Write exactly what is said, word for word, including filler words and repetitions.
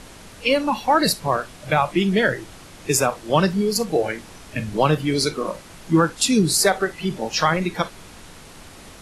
And the hardest part about being married is that one of you is a boy and one of you is a girl. You are two separate people trying to come